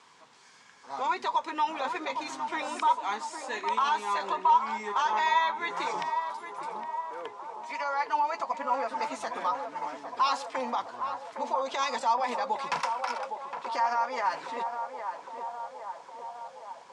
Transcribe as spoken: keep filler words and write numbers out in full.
When we talk up in now, we have to make it spring back and settle back and everything. You know, right now, when we talk up in now, we have to make it settle back and spring back before we can get our head a bucket. We can't have it.